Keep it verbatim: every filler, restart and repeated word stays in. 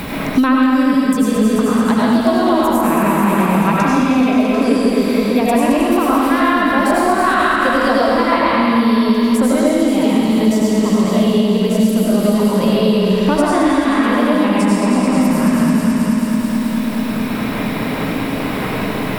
มากขึ้นจริงหรือเปล่าอันนี้ก็ต้องลองศึกษากันนะคะที่แน่ๆก็คืออยากจะให้ผู้ฟังท่านเพราะเชื่อว่าเกิดเกิดตั้งแต่มีโซเชียลมีเดียมีบัญชีของตัวเองมีบัญชีส่วนตัวของตัวเองเพราะฉะนั้นนะคะในเรื่องการใช้ข้อมูลข่าวสาร